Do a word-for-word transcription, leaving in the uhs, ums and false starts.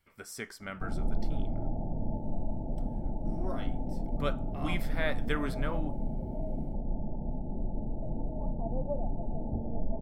the six members of the team. Right. But um, we've had... There was no...